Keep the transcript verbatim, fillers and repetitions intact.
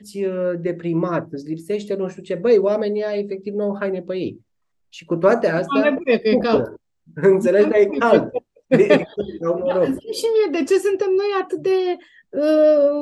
deprimat, îți lipsește nu știu ce, băi, oamenii ai efectiv nu au haine pe ei. Și cu toate astea... Nebuie, că e cald. Înțelegi, dar e cald. Și mie, de ce suntem noi atât de... Uh,